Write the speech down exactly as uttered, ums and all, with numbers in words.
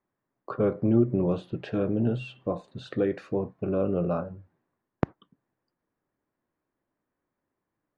Kirk Newton was the terminus of the Slateford–Balerno line.